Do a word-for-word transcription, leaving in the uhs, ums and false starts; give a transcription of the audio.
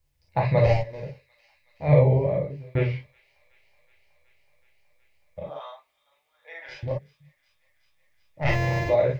احمد عامر او جورج. آه، إنجلش بقى. احمد الله.